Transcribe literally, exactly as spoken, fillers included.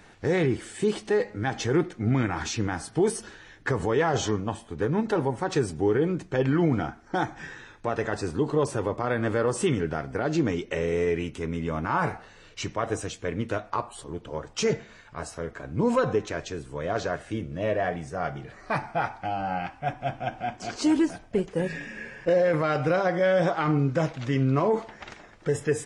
Erich Fichte mi-a cerut mâna și mi-a spus că voiajul nostru de nuntă îl vom face zburând pe lună. Ha, poate că acest lucru o să vă pare neverosimil, dar, dragii mei, Erich e milionar și poate să-și permită absolut orice, astfel că nu văd de ce acest voiaj ar fi nerealizabil. Ce râzi, Peter? Eva, dragă, am dat din nou peste